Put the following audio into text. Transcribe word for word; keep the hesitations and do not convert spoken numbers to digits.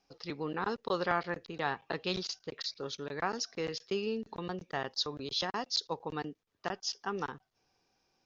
El tribunal podrà retirar aquells textos legals que estiguin comentats o guixats o comentats a mà.